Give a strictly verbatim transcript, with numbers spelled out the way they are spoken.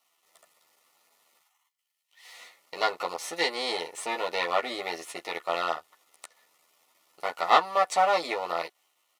なんかもうすでにそういうので悪いイメージついてるから、なんかあんまチャラいような